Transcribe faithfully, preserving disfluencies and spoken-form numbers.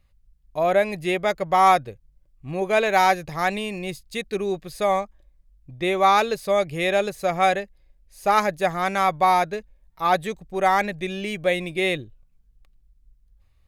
औरंगजेबक बाद, मुगल राजधानी निश्चित रूपसँ देवालसँ घेरल शहर शाहजहाँनाबाद आजुक पुरान दिल्ली बनि गेल।